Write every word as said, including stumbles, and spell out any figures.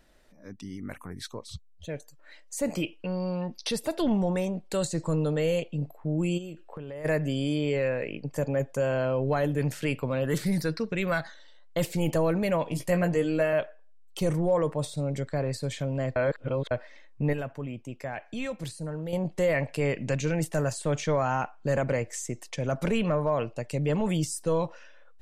eh, di mercoledì scorso. Certo. Senti, mh, c'è stato un momento secondo me in cui quell'era di uh, internet uh, wild and free, come l'hai definito tu prima, è finita, o almeno il tema del che ruolo possono giocare i social network nella politica. Io personalmente, anche da giornalista, l'associo all'era Brexit, cioè la prima volta che abbiamo visto